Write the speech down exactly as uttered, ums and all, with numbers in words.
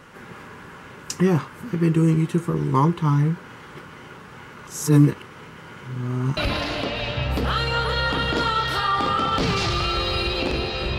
yeah, I've been doing YouTube for a long time. Since uh,